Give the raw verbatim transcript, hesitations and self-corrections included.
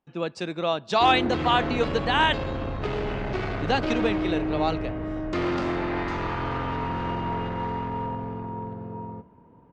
வச்சிருக்கிறோம். Join the party of the dad. இதான் கிருபையின் கீழ இருக்கிற வாழ்க்கை.